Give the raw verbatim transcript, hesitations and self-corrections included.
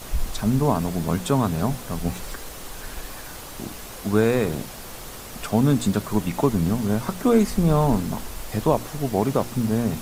잠도 안 오고 멀쩡하네요? 라고. 왜, 저는 진짜 그거 믿거든요. 왜 학교에 있으면 막 배도 아프고 머리도 아픈데